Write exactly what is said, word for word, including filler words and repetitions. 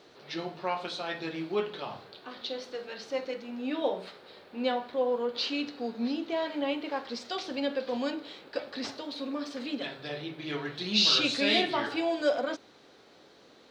Job prophesied that he would come. Aceste versete din Iov ne-au prorocit cu mii de ani înainte ca Hristos să vină pe pământ, că Hristos urma să vină. And that he'd be a redeemer, și că El va fi un